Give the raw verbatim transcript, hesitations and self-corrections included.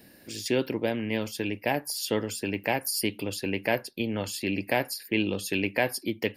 En aquesta posició trobem neosilicats, sorosilicats, ciclosilicats, inosilicat, fil·losilicats i tectònics.